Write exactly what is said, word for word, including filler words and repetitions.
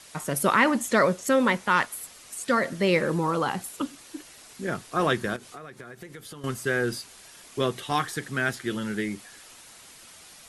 process. So I would start with some of my thoughts, start there more or less. Yeah, I like that. I like that. I think if someone says, well, toxic masculinity,